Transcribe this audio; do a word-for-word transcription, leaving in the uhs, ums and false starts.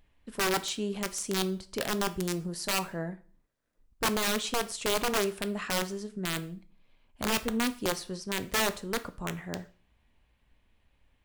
for which she had seemed to any being who saw her. But now she had strayed away from the houses of men, and Epimetheus was not there to look upon her.